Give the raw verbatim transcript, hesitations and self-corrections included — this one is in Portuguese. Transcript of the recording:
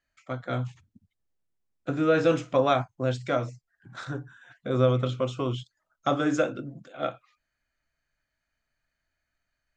para cá. Há de dois anos para lá, neste caso. Eu usava transportes públicos. Há dois anos.